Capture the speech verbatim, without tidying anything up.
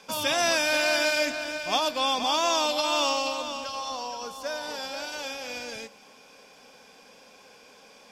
آقام آقام